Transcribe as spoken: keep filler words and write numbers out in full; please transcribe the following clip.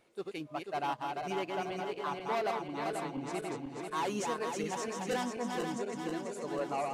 que impactará directamente a toda la comunidad del municipio. Ahí se recibe ese gran compromiso que tiene nuestro gobernador.